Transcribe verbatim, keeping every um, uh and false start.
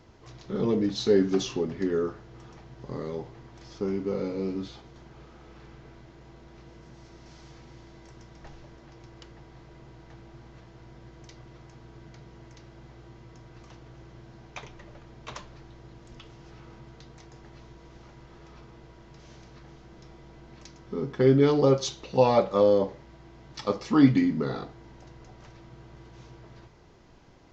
And let me save this one here. I'll save as Okay, now let's plot a, a three D map.